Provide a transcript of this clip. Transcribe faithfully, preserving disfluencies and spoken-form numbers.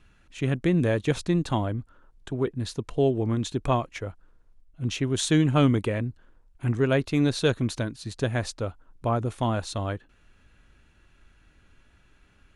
She had been there just in time to witness the poor woman's departure, and she was soon home again, and relating the circumstances to Hester by the fireside.